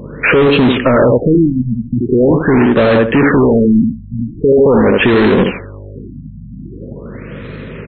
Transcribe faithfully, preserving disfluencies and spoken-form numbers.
Churches are walking by different solar materials.